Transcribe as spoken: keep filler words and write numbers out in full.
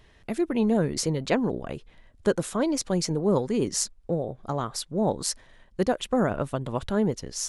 Everybody knows, in a general way, that the finest place in the world is, or alas was, the Dutch borough of Vondervoort-Eimiters.